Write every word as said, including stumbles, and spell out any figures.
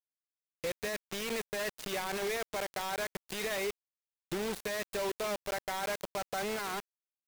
एते तीन सौ छियानवे प्रकारक चिड़ै, दू सौ चौदह प्रकारक पतंगा,